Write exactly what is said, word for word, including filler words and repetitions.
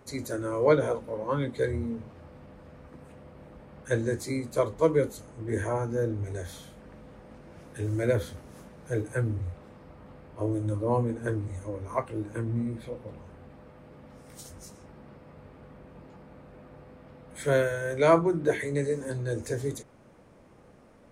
التي تناولها القرآن الكريم التي ترتبط بهذا الملف الملف الأمني أو النظام الأمني أو العقل الأمني في القرآن. فلا بد حينئذ أن نلتفت